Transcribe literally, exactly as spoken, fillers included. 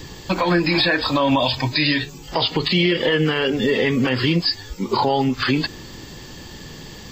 Ook al in dienst heeft genomen als portier? Als portier en, uh, en mijn vriend, gewoon vriend.